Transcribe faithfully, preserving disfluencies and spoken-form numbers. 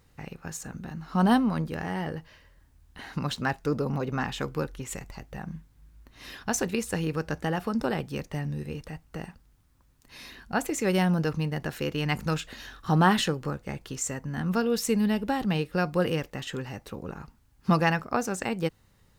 Káival szemben. Ha nem mondja el, most már tudom, hogy másokból kiszedhetem. Az, hogy visszahívott a telefontól, egyértelművé tette. Azt hiszi, hogy elmondok mindent a férjének, nos, ha másokból kell kiszednem, valószínűleg bármelyik lapból értesülhet róla. Magának az az egyet